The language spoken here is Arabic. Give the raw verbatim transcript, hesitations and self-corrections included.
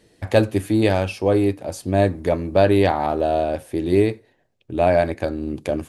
أكلت فيها شوية أسماك جمبري على فيليه. لا يعني كان كان